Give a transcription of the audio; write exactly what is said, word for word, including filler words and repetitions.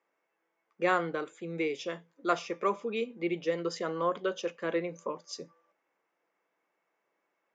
Gandalf, invece, lascia i profughi dirigendosi a nord a cercare rinforzi.